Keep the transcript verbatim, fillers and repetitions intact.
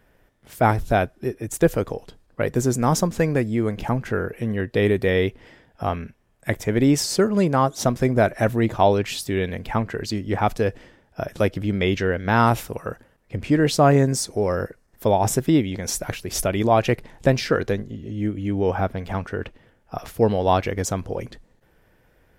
fact that it, it's difficult, right? This is not something that you encounter in your day-to-day um, activities. Certainly not something that every college student encounters. You you have to, uh, like if you major in math or computer science or philosophy, if you can actually study logic, then sure, then you you will have encountered uh, formal logic at some point.